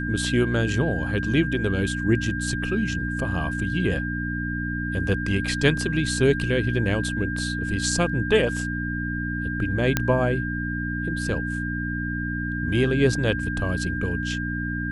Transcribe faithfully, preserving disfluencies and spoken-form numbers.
Monsieur Mangin had lived in the most rigid seclusion for half a year, and that the extensively circulated announcements of his sudden death had been made by himself, merely as an advertising dodge,